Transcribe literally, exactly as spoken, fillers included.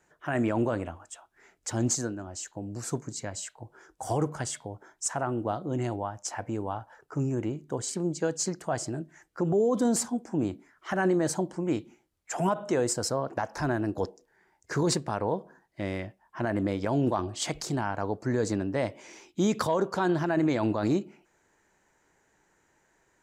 하나님의 영광이라고 하죠. 전지전능하시고 무소부지하시고 거룩하시고 사랑과 은혜와 자비와 긍휼이 또 심지어 질투하시는 그 모든 성품이, 하나님의 성품이 종합되어 있어서 나타나는 곳, 그것이 바로 하나님의 영광, 쉐키나라고 불려지는데, 이 거룩한 하나님의 영광이